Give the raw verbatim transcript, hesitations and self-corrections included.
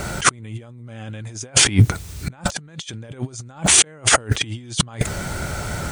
between a young man and his Ephebe, not to mention that it was not fair of her to use my